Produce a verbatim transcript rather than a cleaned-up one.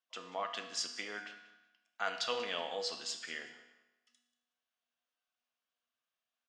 After Martin disappeared, Antonio also disappeared.